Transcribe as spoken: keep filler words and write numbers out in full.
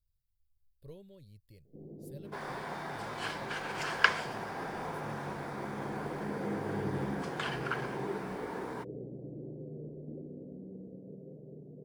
promo ethane செலவு